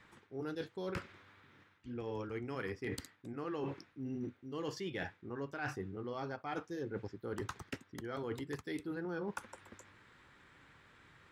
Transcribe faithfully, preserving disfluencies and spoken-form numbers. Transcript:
un underscore, lo, lo ignore, es decir, no lo, no lo siga, no lo trace, no lo haga parte del repositorio. Si yo hago git status de nuevo,